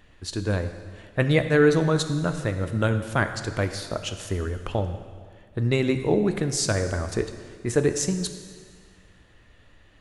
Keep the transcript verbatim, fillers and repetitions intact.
today, and yet there is almost nothing of known facts to base such a theory upon, and nearly all we can say about it is that it seems